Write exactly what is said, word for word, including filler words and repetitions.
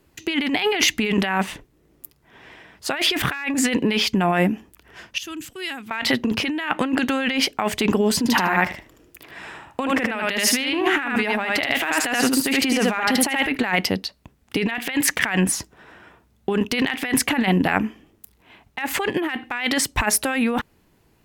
Spiel den Engel spielen darf? Solche Fragen sind nicht neu. Schon früher warteten Kinder ungeduldig auf den großen Tag. Und genau deswegen haben wir heute etwas, das uns durch diese Wartezeit begleitet. Den Adventskranz und den Adventskalender. Erfunden hat beides Pastor Johann